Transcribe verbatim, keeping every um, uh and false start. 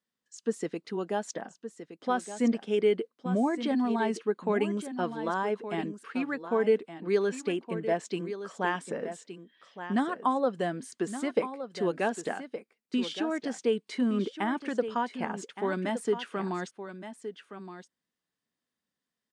specific to Augusta, specific to plus Augusta. syndicated, plus more syndicated, generalized recordings more generalized of live recordings and pre-recorded and real estate pre-recorded investing real estate classes. Investing classes. Not all of them specific all of them to Augusta. Specific to Be Augusta. sure to stay tuned sure after the podcast for a message from our for a message from our